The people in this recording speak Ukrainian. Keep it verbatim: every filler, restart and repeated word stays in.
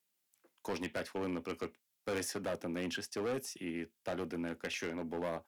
кожні п'ять хвилин, наприклад, пересідати на інший стілець, і та людина, яка щойно була